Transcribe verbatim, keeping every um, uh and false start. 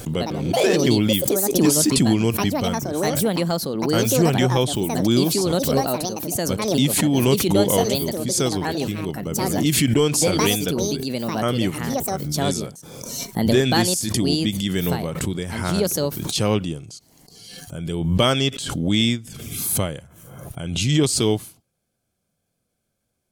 But then you will leave. The city will not be banned. And you and your household will. And you and your household will. If you will not go out, the officers of King of Babylon. If you will not go out, the officers of the King of Babylon. If you don't surrender, the army of Nebuchadnezzar, then this city will be given over to the hands of the Chaldeans, and they will burn it with fire. And you yourself